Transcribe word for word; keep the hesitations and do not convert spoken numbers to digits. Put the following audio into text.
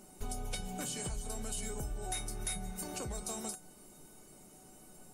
ماشي حشرة ماشي روبو.